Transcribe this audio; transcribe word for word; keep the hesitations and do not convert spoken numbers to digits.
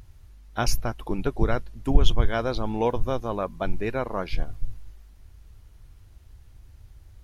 Ha estat condecorat dues vegades amb l'Orde de la Bandera Roja.